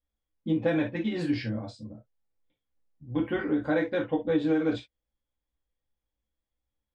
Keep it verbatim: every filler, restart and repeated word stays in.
internetteki iz düşümü aslında. Bu tür karakter toplayıcıları da